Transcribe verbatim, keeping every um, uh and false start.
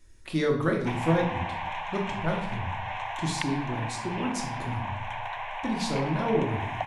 Keo, greatly frightened, looked about him to see whence the words had come, but he saw no one.